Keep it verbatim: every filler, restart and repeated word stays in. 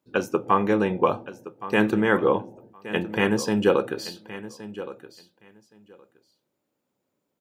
as the Pange Lingua, Tantum Ergo, and Panis Angelicus.